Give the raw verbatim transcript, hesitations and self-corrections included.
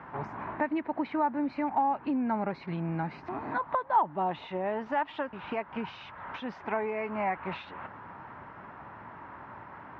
Pewnie pokusiłabym się o inną roślinność. No podoba się. Zawsze jakieś przystrojenie, jakieś